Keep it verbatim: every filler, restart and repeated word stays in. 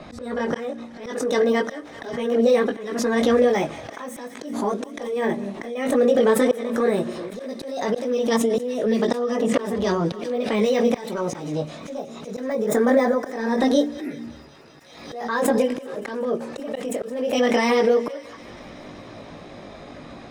यहाँ पर आपका है पहला प्रश्न क्या बनेगा आपका, तो कहेंगे भैया यहाँ पर पहला प्रश्न हमारा क्या होने वाला है, अर्थशास्त्र की भौतिक कल्याण कल्याण संबंधी परिभाषा के जनक कौन है। जिन बच्चों ने अभी तक मेरी क्लास ली है उन्हें पता होगा कि इसका आंसर क्या होगा, क्योंकि मैंने पहले ही अभी करा चुका हूँ सारी चीज़ें। ठीक है, जब मैं दिसंबर में आप लोग को करा रहा था कि आल सब्जेक्ट काम को, ठीक है, उसमें भी कई बार कराया है आप लोग को।